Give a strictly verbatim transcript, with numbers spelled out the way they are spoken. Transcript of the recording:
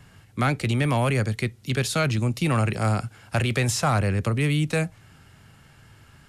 ma anche di memoria, perché i personaggi continuano a, a, a ripensare le proprie vite